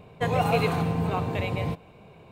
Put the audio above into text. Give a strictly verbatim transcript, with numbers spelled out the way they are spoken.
Blog करेंगे।